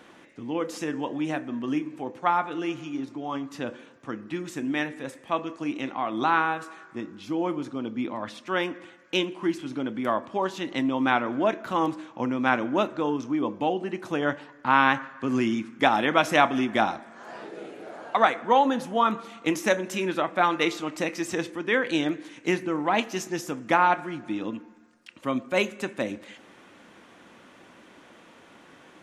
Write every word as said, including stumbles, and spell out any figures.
The Lord said what we have been believing for privately, he is going to produce and manifest publicly in our lives, that joy was going to be our strength, increase was going to be our portion, and no matter what comes or no matter what goes, we will boldly declare, I believe God. Everybody say, I believe God. All right, Romans one and seventeen is our foundational text. It says, for therein is the righteousness of God revealed from faith to faith.